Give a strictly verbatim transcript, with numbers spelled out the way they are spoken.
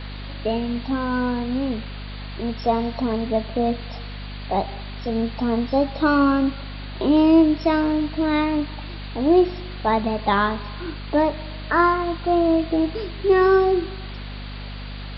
then Tony. And sometimes I quit, but sometimes I can't. And sometimes I wish for the dog, but I didn't know.